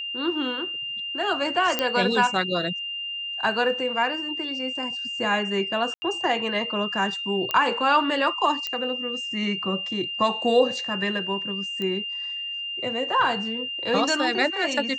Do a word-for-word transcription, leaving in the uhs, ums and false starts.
Uhum. Não, verdade. Agora Tem tá. isso agora. Agora tem várias inteligências artificiais aí que elas conseguem, né? Colocar, tipo, ai, qual é o melhor corte de cabelo pra você? Qual, que... qual cor de cabelo é boa pra você? É verdade. Eu ainda Nossa, não é verdade. testei isso.